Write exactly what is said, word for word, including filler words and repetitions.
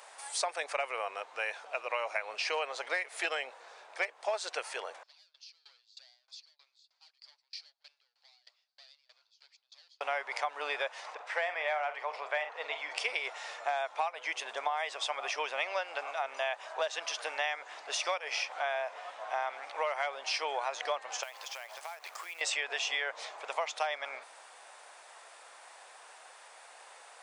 something for everyone at the, at the Royal Highlands Show, and there's a great feeling, great positive feeling. Now become really the, the premier agricultural event in the U K, uh, partly due to the demise of some of the shows in England and, and uh, less interest in them. The Scottish uh, um, Royal Highlands Show has gone from strength to strength. The fact the Queen is here this year for the first time in